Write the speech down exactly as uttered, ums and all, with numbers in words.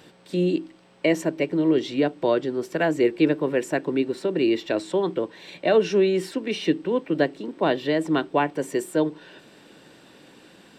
que essa tecnologia pode nos trazer. Quem vai conversar comigo sobre este assunto é o juiz substituto da quinquagésima quarta Seção